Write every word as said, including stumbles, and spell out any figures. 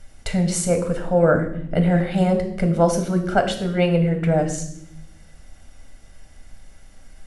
turned sick with horror, and her hand convulsively clutched the ring in her dress.